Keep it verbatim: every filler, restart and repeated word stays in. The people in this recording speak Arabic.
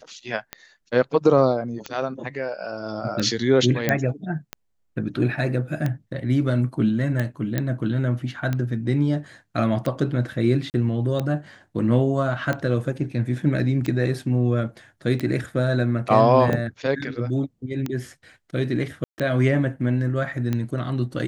فيها. فهي قدرة يعني فعلا حاجة آه، انت شريرة بتقول شوية. حاجة بقى انت بتقول حاجة بقى تقريبا كلنا كلنا كلنا مفيش حد في الدنيا على ما اعتقد ما تخيلش الموضوع ده. وان هو حتى لو فاكر كان في فيلم قديم كده اسمه آه، طاقية الإخفاء، لما كان اه، آه، فاكر ده. بول يلبس طاقية الإخفاء بتاعه. ياما اتمنى الواحد ان يكون عنده